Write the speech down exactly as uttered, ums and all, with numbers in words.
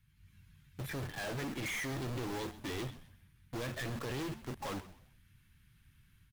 If you have an issue in the workplace, you are encouraged to contact